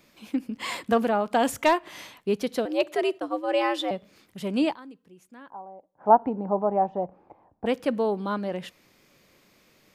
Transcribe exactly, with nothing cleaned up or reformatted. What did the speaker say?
Dobrá otázka. Viete čo, niektorí to hovoria, že, že nie je ani prísna, ale chlapi mi hovoria, že pre tebou máme rešpekt.